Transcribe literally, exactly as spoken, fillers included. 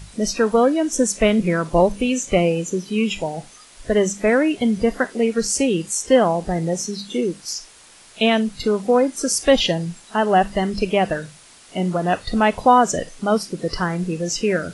Mister Williams has been here both these days as usual, but is very indifferently received still by Missus Jewkes, and, to avoid suspicion, I left them together, and went up to my closet most of the time he was here.